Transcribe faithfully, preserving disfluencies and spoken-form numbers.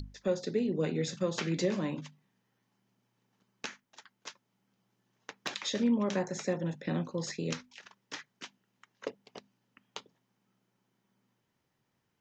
supposed to be, what you're supposed to be doing. Show me more about the Seven of Pentacles here.